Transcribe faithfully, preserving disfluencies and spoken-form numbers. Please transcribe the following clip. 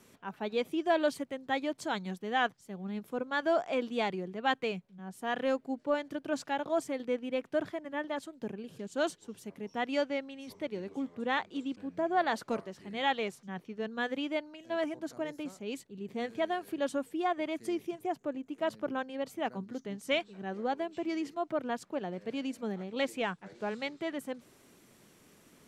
Ha fallecido a los setenta y ocho años de edad, según ha informado el diario El Debate. Nassarre ocupó, entre otros cargos, el de director general de Asuntos Religiosos, subsecretario de Ministerio de Cultura y diputado a las Cortes Generales. Nacido en Madrid en mil novecientos cuarenta y seis y licenciado en Filosofía, Derecho y Ciencias Políticas por la Universidad Complutense y graduado en Periodismo por la Escuela de Periodismo de la Iglesia. Actualmente desempeña